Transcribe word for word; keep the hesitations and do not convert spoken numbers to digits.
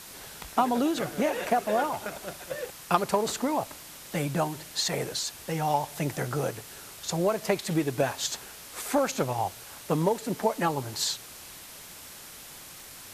I'm a loser. Yeah, capital L. I'm a total screw-up. They don't say this. They all think they're good. So what it takes to be the best. First of all, the most important elements